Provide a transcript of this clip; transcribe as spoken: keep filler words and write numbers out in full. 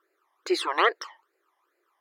Dissonant.